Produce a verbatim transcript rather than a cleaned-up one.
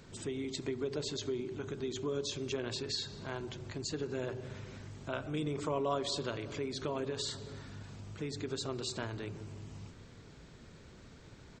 for you to be with us as we look at these words from Genesis and consider their uh, meaning for our lives today. Please guide us. Please give us understanding.